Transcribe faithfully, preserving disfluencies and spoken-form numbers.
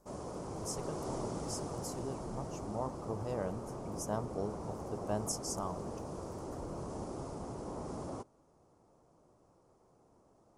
The second tone is considered a much more coherent example of the band's sound.